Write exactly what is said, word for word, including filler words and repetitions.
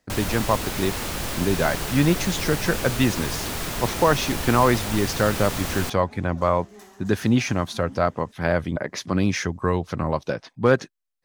They jump off the cliff and they die. You need to structure a business. Of course, you can always be a startup if you're talking about the definition of startup, of having exponential growth and all of that. But